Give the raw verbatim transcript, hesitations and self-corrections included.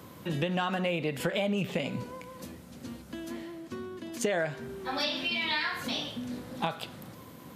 has been nominated for anything. Sarah. I'm waiting for you to announce me. Okay.